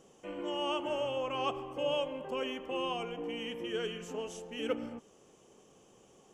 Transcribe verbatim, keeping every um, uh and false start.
Amora, conta i palpiti e i sospiri.